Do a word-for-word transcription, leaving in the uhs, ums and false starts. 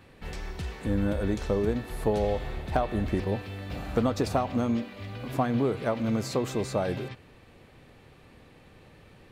in Elite Clothing for helping people, but not just helping them find work, helping them with the social side.